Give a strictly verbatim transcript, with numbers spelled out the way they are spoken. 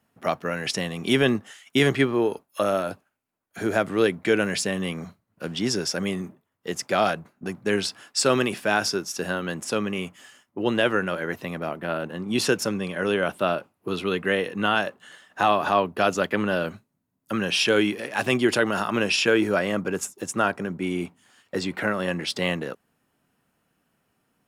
proper understanding. Even even people uh, who have really good understanding of Jesus, I mean, it's God. Like there's so many facets to him and so many, we'll never know everything about God. And you said something earlier I thought was really great. Not how how God's like, I'm gonna I'm gonna show you. I think you were talking about how I'm gonna show you who I am, but it's it's not gonna be as you currently understand it.